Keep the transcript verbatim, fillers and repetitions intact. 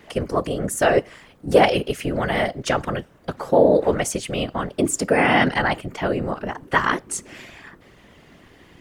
Kim Blogging. So yeah, if you want to jump on a, a call or message me on Instagram and I can tell you more about that.